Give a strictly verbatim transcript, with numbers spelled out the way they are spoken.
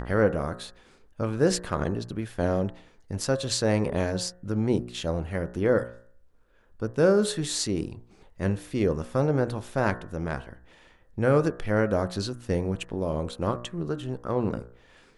paradox of this kind is to be found in such a saying as, "The meek shall inherit the earth." But those who see and feel the fundamental fact of the matter know that paradox is a thing which belongs not to religion only,